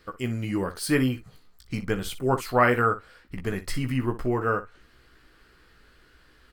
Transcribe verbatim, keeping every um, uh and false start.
in New York City. He'd been a sports writer. He'd been a T V reporter.